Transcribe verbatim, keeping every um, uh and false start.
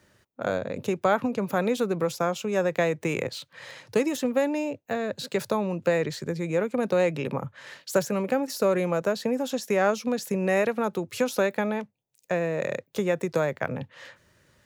ε, και υπάρχουν και εμφανίζονται μπροστά σου για δεκαετίες. Το ίδιο συμβαίνει, ε, σκεφτόμουν πέρυσι τέτοιο καιρό, και με το έγκλημα. Στα αστυνομικά μυθιστορήματα συνήθως εστιάζουμε στην έρευνα του ποιος το έκανε ε, και γιατί το έκανε.